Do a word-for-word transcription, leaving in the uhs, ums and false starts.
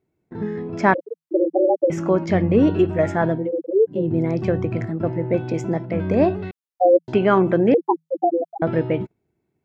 చాలా సింపుల్గా చేసుకోవచ్చండి ఈ ప్రసాదం. ఈ వినాయక చవితికి కనుక ప్రిపేర్ చేసినట్టయితే టేస్టీగా ఉంటుంది. ప్రిపేర్